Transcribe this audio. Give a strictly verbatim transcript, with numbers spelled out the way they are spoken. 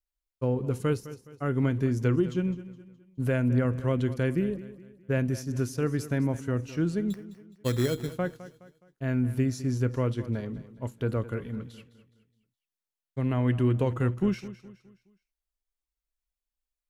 So the first argument is the region, then your project I D, then this is the service name of your choosing for the artifact, and this is the project name of the Docker image. So now we do a Docker push,